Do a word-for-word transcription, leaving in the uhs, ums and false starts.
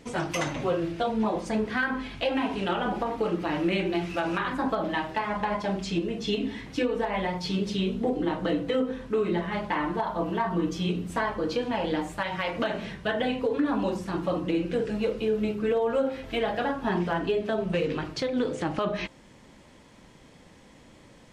Sản phẩm quần tông màu xanh than. Em này thì nó là một con quần vải mềm này, và mã sản phẩm là K ba trăm chín mươi chín, chiều dài là chín mươi chín, bụng là bảy mươi tư, đùi là hai mươi tám và ống là mười chín. Size của chiếc này là size hai mươi bảy, và đây cũng là một sản phẩm đến từ thương hiệu Uniqlo luôn, nên là các bác hoàn toàn yên tâm về mặt chất lượng sản phẩm.